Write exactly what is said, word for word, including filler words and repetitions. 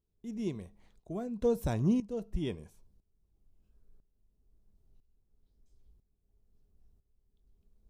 Y dime, ¿cuántos añitos tienes?